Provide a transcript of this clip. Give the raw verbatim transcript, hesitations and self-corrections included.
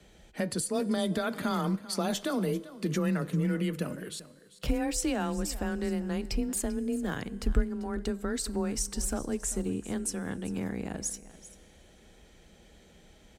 Head to slugmag.com slash donate to join our community of donors. K R C L was founded in nineteen seventy-nine to bring a more diverse voice to Salt Lake City and surrounding areas.